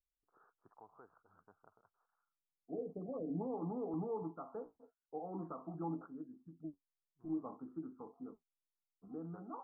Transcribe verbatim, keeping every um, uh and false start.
C'est le contraire. Oui, c'est vrai. Nous, nous, nous, on nous tapait, on nous tapait, on nous criait dessus pour, pour nous empêcher de sortir. Mais maintenant,